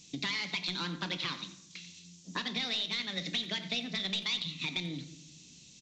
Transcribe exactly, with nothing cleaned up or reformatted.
entire section on public housing. Up until the time of the Supreme Court decision, Senator Maybank had been